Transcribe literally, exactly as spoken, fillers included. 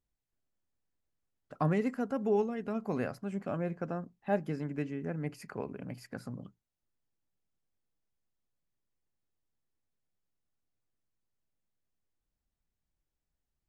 Amerika'da bu olay daha kolay aslında. Çünkü Amerika'dan herkesin gideceği yer Meksika oluyor. Meksika sınırı.